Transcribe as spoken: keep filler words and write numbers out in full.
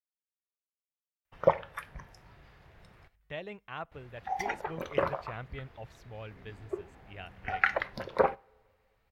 Telling Apple that Facebook is the champion of small businesses. Yeah, right.